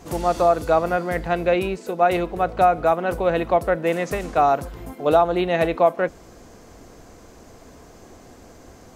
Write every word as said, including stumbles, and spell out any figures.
हुकूमत और गवर्नर में ठन गई। सूबाई हुकूमत का गवर्नर को हेलीकॉप्टर देने से इनकार। गुलाम अली ने हेलीकॉप्टर